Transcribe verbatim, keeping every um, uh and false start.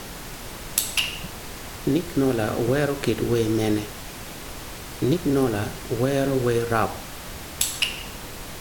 Nick Nola wero kid way mene. Nick Nola wero way rap.